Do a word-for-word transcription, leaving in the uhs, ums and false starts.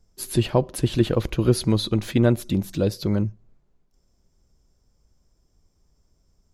stützt sich hauptsächlich auf Tourismus und Finanzdienstleistungen.